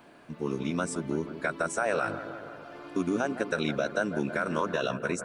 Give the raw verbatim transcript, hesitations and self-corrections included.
empat puluh lima subuh, kata Saelan. Tuduhan keterlibatan Bung Karno dalam peristiwa